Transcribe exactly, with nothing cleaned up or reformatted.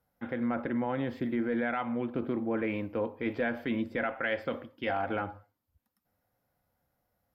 Anche il matrimonio si rivelerà molto turbolento e Jeff inizierà presto a picchiarla.